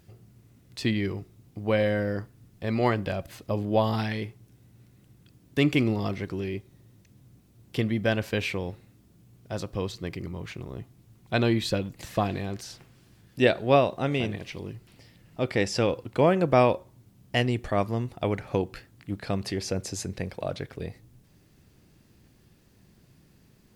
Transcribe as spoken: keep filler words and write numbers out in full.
to you where, and more in depth, of why thinking logically can be beneficial as opposed to thinking emotionally? I know you said finance. Yeah, well, I mean... Financially. Okay, so going about any problem, I would hope you come to your senses and think logically.